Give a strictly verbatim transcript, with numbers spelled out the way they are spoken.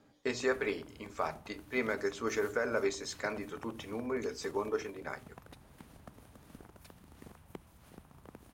E si aprì, infatti, prima che il suo cervello avesse scandito tutti i numeri del secondo centinaio.